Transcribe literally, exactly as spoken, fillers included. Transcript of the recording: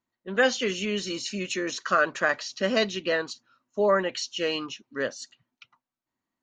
Investors use these futures contracts to hedge against foreign exchange risk.